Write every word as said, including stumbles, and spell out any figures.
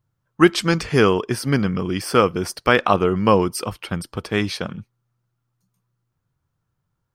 Richmond Hill is minimally serviced by other modes of transportation.